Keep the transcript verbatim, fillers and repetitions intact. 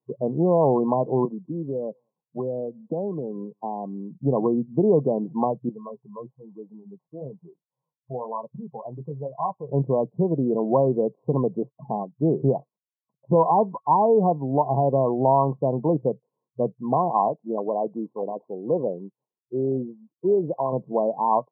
an era, or we might already be there, where gaming, um, you know, where video games might be the most emotionally resonant experiences for a lot of people, and because they offer interactivity in a way that cinema just can't do. Yeah. So I've I have lo- had a long-standing belief that that my art, you know, what I do for an actual living, is is on its way out